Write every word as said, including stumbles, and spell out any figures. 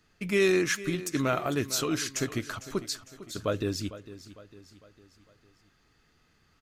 Ige spielt immer alle Zollstöcke kaputt, sobald er sie